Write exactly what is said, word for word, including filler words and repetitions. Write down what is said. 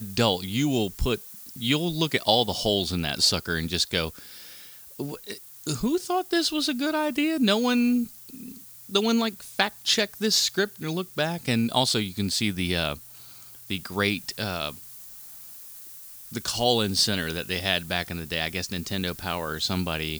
adult, you will put, you'll look at all the holes in that sucker and just go, who thought this was a good idea? No one, no one like fact checked this script or look back. And also you can see the, uh, the great, uh, the call-in center that they had back in the day. I guess Nintendo Power or somebody